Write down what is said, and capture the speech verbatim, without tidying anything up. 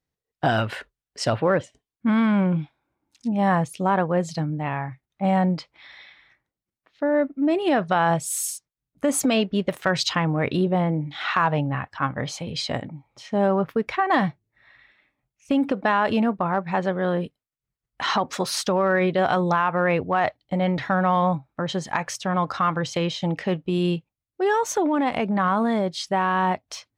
of self-worth. Mm. Yes, a lot of wisdom there. And for many of us, this may be the first time we're even having that conversation. So if we kind of think about, you know, Barb has a really helpful story to elaborate what an internal versus external conversation could be. We also want to acknowledge that